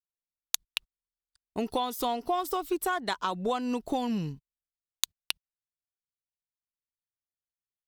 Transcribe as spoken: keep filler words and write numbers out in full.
Nkɔnsɔnkɔnsɔn fitaa da aboa no kɔn mu.